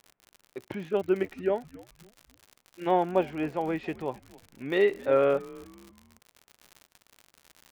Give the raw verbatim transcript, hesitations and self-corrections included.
plusieurs de mes clients. Non, moi je voulais les envoyer chez toi. Mais euh,